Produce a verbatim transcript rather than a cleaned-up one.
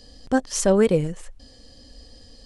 But so it is.